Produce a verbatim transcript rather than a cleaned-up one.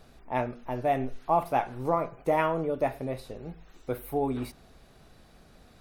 um, and then after that write down your definition before you